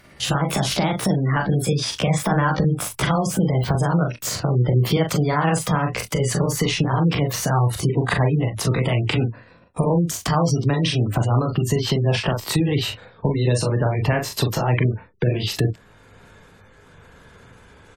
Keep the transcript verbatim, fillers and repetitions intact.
Schweizer Städten haben sich gestern Abend Tausende versammelt, um dem vierten Jahrestag des russischen Angriffs auf die Ukraine zu gedenken. Rund tausend Menschen versammelten sich in der Stadt Zürich, um ihre Solidarität zu zeigen, berichtet